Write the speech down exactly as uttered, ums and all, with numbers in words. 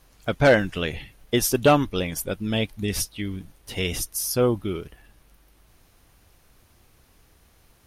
Apparently, it's the dumplings that make this stew taste so good.